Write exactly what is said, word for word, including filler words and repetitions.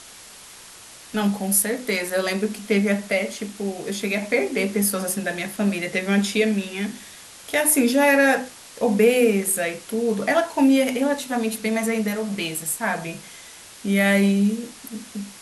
Não, com certeza. Eu lembro que teve até, tipo, eu cheguei a perder pessoas assim da minha família. Teve uma tia minha que, assim, já era obesa e tudo. Ela comia relativamente bem, mas ainda era obesa, sabe? E aí.